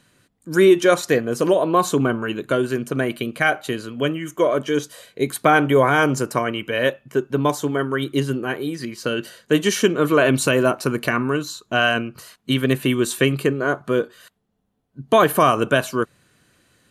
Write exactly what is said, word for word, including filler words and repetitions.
readjusting. There's a lot of muscle memory that goes into making catches, and when you've got to just expand your hands a tiny bit, the, the muscle memory isn't that easy. So they just shouldn't have let him say that to the cameras, um, even if he was thinking that. But by far the best rookie.